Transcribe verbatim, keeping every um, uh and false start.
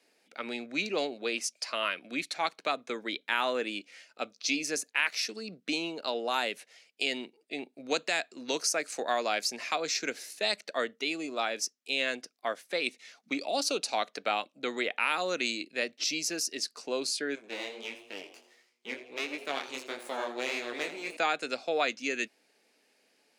I mean, we don't waste time. We've talked about the reality of Jesus actually being alive in, in what that looks like for our lives and how it should affect our daily lives and our faith. We also talked about the reality that Jesus is closer than you think. You maybe thought he's been far away, or maybe you thought that the whole idea that